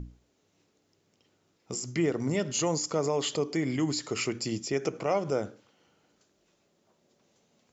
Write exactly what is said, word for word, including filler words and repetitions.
сбер мне джон сказал что ты люська шутить это правда